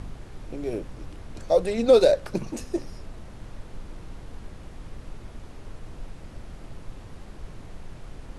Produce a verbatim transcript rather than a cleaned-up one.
How do you know that?